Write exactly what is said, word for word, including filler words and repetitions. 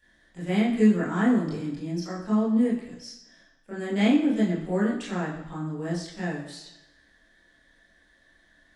The Vancouver Island Indians are called Nootkos, from the name of an important tribe upon the west coast.